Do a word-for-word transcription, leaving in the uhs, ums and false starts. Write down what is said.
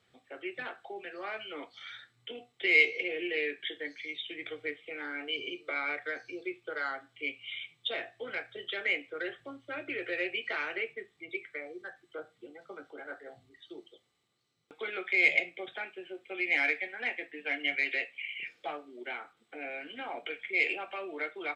come lo hanno tutte eh, le, per esempio gli studi professionali, i bar, i ristoranti, cioè un atteggiamento responsabile per evitare che si ricrei una situazione come quella che abbiamo vissuto. Quello che è importante sottolineare è che non è che bisogna avere paura, eh, no, perché la paura tu la